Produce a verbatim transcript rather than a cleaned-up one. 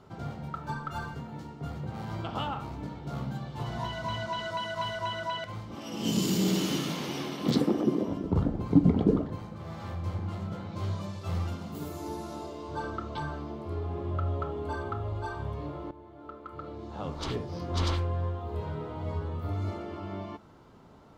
Aha! How's this?